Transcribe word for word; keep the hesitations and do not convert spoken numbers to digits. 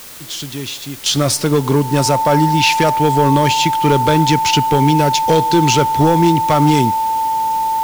trzydzieści trzynastego grudnia zapalili światło wolności, które będzie przypominać o tym, że płomień pamięci